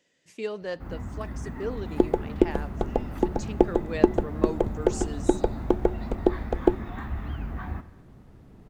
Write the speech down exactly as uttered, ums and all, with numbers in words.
Feel that the flexibility you might have to tinker with remote versus